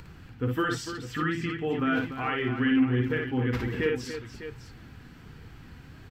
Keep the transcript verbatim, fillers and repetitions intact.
The first three people that I randomly pick will get the kits.